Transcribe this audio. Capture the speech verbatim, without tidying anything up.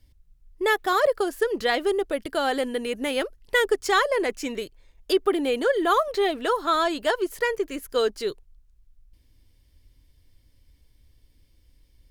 నా కారు కోసం డ్రైవర్ను పెట్టుకోవాలన్న నిర్ణయం నాకు చాలా నచ్చింది, ఇప్పుడు నేను లాంగ్ డ్రైవ్లో హాయిగా విశ్రాంతి తీసుకోవచ్చు.